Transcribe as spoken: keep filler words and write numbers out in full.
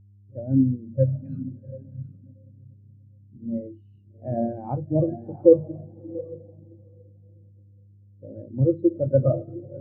كمان فتح. ماشي. آه عارف مرض السكر؟ تمام. مرض السكر ده بقى